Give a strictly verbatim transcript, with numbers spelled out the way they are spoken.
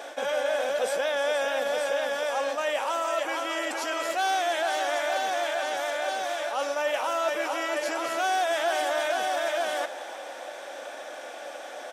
حسين الله يعافيك الخير الله يعافيك الخير